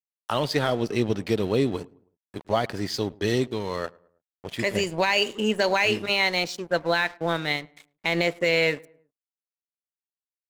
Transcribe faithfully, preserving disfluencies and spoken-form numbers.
I don't see how I was able to get away with it. Why? Because he's so big, or what you think? Because he's white. He's a white man and she's a black woman. And this is